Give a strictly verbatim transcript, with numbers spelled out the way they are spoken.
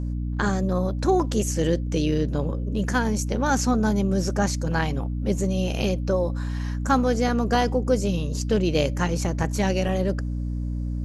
あの登記するっていうのに関してはそんなに難しくないの。別にえっとカンボジアも外国人一人で会社立ち上げられる